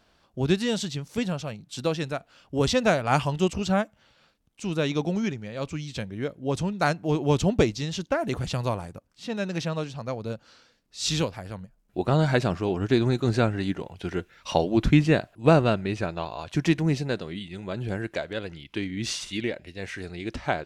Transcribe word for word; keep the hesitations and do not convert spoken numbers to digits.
我对这件事情非常上瘾，直到现在。我现在来杭州出差，住在一个公寓里面，要住一整个月。我从南我我从北京是带了一块香皂来的，现在那个香皂就躺在我的洗手台上面。我刚才还想说，我说这东西更像是一种就是好物推荐，万万没想到啊，就这东西现在等于已经完全是改变了你对于洗脸这件事情的一个态